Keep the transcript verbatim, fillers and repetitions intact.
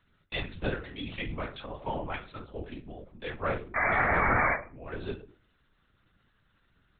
instead of communicating by telephone like sensible people, they write. What is it?